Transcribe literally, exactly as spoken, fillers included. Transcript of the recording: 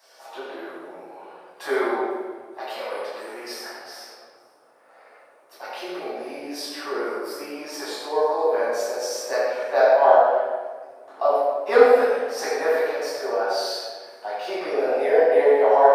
to do. Two, I can't wait to do these things. By keeping these truths, these historical events that, that are of infinite significance to us, by keeping them near and dear to your heart,